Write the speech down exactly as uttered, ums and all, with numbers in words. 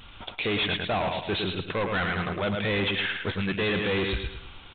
application itself. This is the programming on the web page within the database.